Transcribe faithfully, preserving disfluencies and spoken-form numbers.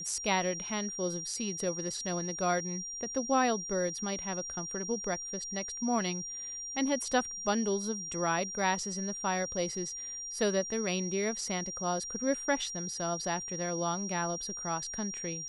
scattered handfuls of seeds over the snow in the garden, that the wild birds might have a comfortable breakfast next morning, and had stuffed bundles of dried grasses in the fireplaces so that the reindeer of Santa Claus could refresh themselves after their long gallops across country.